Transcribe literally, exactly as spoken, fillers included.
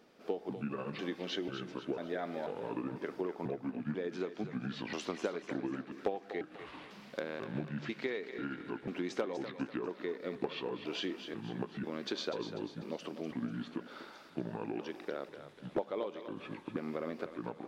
poco di bilancio, di conseguenza andiamo per quello che legge dal punto di vista sostanziale poche eh, modifiche, e dal punto di vista logico credo che è un passaggio sì, sì, normativo necessario dal nostro punto di vista, con una logica, poca logica, abbiamo veramente appena